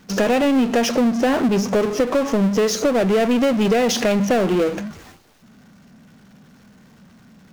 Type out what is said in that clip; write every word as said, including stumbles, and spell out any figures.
Euskararen ikaskuntza bizkortzeko funtsezko baliabide dira eskaintza horiek.